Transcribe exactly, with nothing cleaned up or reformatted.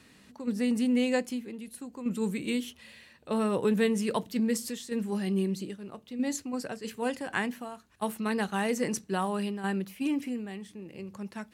Sehen Sie negativ in die Zukunft, so wie ich? Und wenn Sie optimistisch sind, woher nehmen Sie Ihren Optimismus? Also ich wollte einfach auf meiner Reise ins Blaue hinein mit vielen, vielen Menschen in Kontakt